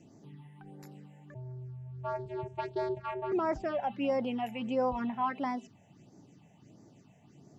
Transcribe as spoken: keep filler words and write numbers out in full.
Marcel appeared in a video on Heartland's